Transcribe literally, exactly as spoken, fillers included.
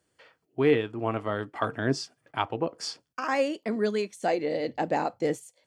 with one of our partners, Apple Books. I am really excited about this